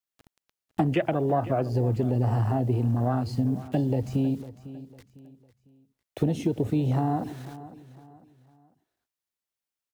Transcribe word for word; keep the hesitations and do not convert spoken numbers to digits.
أن جعل الله عز وجل لها هذه المواسم التي تنشط فيها